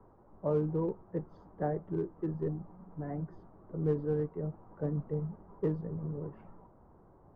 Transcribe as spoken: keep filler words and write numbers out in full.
Although its title is in Manx, the majority of content is in English.